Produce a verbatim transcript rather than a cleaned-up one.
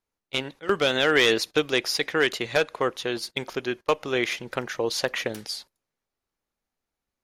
In urban areas, public security headquarters included population control sections.